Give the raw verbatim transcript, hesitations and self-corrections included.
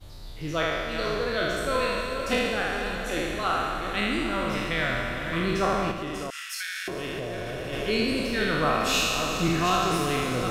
He's like, you know, we're gonna go, just go in, take that, and say goodbye. I knew I was a parent when you drop me kids off. Even if you're in a rush, you consciously